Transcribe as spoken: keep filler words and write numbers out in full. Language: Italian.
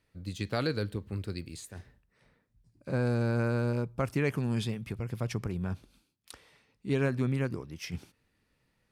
digitale dal tuo punto di vista? Uh, partirei con un esempio perché faccio prima. Era il duemiladodici.